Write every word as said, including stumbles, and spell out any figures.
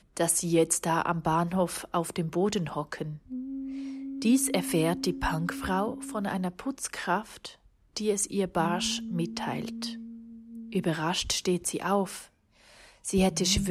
dass sie jetzt da am Bahnhof auf dem Boden hocken. Dies erfährt die Punkfrau von einer Putzkraft, die es ihr barsch mitteilt. Überrascht steht sie auf. Sie hätte schwören